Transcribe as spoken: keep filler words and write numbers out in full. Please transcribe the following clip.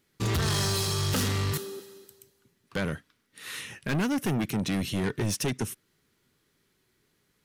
Better. Another thing we can do here is take the